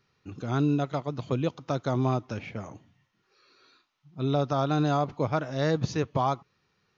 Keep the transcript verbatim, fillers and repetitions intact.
कअन्नका क़द खुलिक़्ता कमा तशाउ। अल्लाह ताला ने आपको हर ऐब से पाक